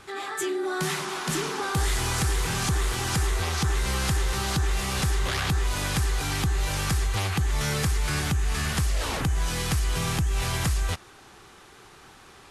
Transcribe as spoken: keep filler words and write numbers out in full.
Dis-moi, dis-moi.